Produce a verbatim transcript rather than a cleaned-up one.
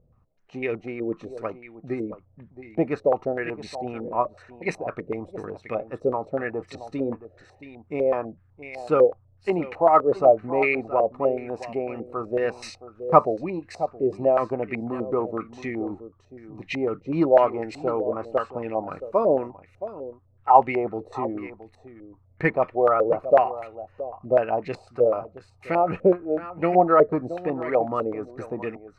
G O G, which is like the biggest alternative to Steam. Uh, I guess the Epic Game Store is, but it's an alternative to Steam. And so any progress I've made while playing this game for this couple weeks is now going to be moved over to the G O G login. So when I start playing on my phone, I'll be able to pick up where I left off. But I just uh, found no wonder I couldn't spend real money is because they didn't